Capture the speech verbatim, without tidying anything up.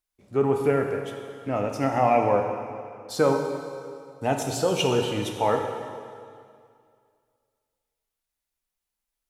Go to a therapist. No, that's not how I work. So that's the social issues part.